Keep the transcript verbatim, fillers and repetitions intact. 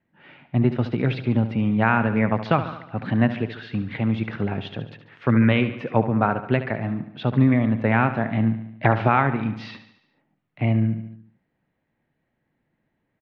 En dit was de eerste keer dat hij in jaren weer wat zag. Had geen Netflix gezien, geen muziek geluisterd. Vermeed openbare plekken en zat nu weer in het theater en ervaarde iets. En